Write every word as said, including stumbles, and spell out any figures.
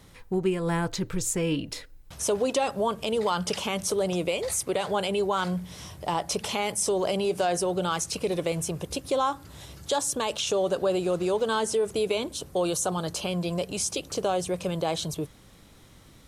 will be allowed to proceed. So we don't want anyone to cancel any events. We don't want anyone uh, to cancel any of those organised ticketed events in particular. Just make sure that whether you're the organiser of the event or you're someone attending, that you stick to those recommendations we've